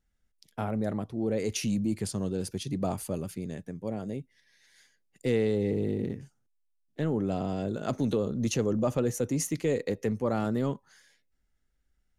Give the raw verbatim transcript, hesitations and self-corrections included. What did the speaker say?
armi, armature e cibi, che sono delle specie di buff alla fine temporanei. E, e nulla, appunto, dicevo, il buff alle statistiche è temporaneo